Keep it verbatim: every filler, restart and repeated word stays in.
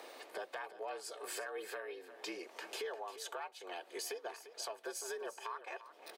that that was very, very deep. Here, where I'm scratching it, you see that? So if this is in your pocket,